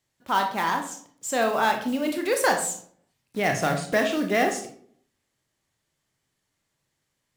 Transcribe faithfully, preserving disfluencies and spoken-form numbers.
podcast. So uh, can you introduce us? Yes, our special guest